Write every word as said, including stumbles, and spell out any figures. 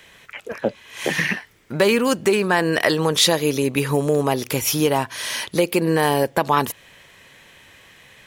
بيروت دايما المنشغلة بهموم الكثيرة، لكن طبعا